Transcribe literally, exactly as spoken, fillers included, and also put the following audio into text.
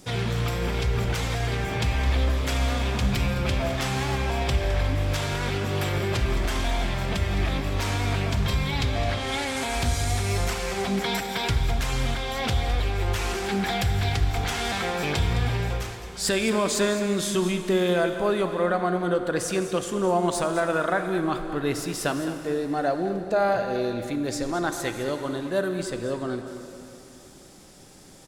Seguimos en Subite al Podio, programa número trescientos uno. Vamos a hablar de rugby, más precisamente de Marabunta. El fin de semana se quedó con el derbi, se quedó con el